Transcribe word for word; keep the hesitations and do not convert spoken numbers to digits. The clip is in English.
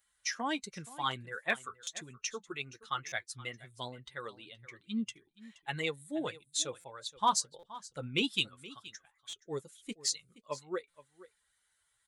try to confine their efforts to interpreting the contracts men have voluntarily entered into, and they avoid, so far as possible, the making of contracts or the fixing of rates.